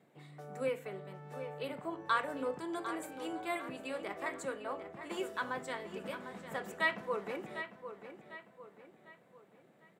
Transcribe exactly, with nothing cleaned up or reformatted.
ধুয়ে ফেলবেন। এরকম আরো নতুন নতুন স্কিন কেয়ার ভিডিও দেখার জন্য প্লিজ আমার চ্যানেলটিকে সাবস্ক্রাইব করবেন।